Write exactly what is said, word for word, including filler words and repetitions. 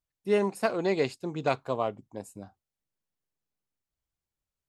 Diyelim ki sen öne geçtin, bir dakika var bitmesine.